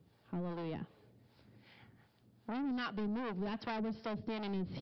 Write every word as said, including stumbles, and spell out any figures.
Hallelujah. I will not be moved. That's why we're still standing